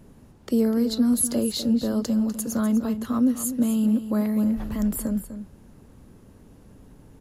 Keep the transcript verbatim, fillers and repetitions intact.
The original station building was designed by Thomas Mayne Waring Penson.